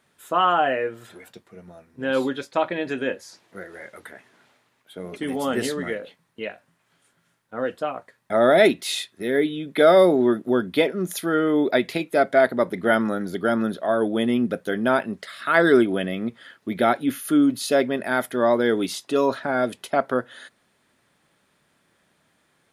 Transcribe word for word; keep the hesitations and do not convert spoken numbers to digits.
Five. Do we have to put them on? No, this? We're just talking into this. Right, right, okay. So two, one. Here we mic. go. Yeah. All right, talk. All right, there you go. We're we're getting through. I take that back about the Gremlins. The Gremlins are winning, but they're not entirely winning. We got you food segment after all there. We still have Tepper.